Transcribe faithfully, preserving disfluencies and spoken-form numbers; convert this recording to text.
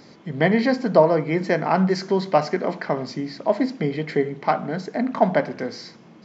It manages the dollar against an undisclosed basket of currencies of its major trading partners and competitors